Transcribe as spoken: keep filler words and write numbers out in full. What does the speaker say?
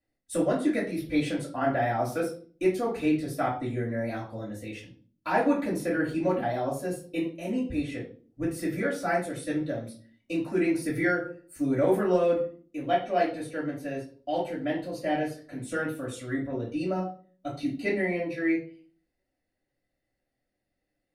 So once you get these patients on dialysis, it's okay to stop the urinary alkalinization. I would consider hemodialysis in any patient with severe signs or symptoms, including severe fluid overload, electrolyte disturbances, altered mental status, concerns for cerebral edema, acute kidney injury,